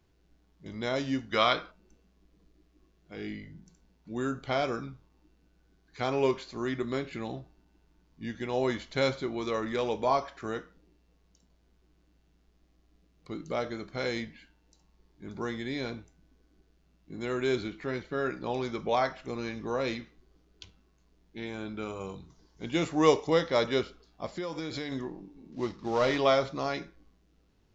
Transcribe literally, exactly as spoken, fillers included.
And now you've got a weird pattern. Kind of looks three-dimensional. You can always test it with our yellow box trick. Put it back of the page and bring it in. And there it is. It's transparent, and only the black's going to engrave. And um, and just real quick, I just I filled this in with gray last night,